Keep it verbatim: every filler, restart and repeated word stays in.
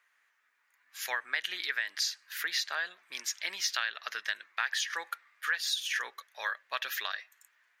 For medley events, freestyle means any style other than backstroke, breaststroke, or butterfly.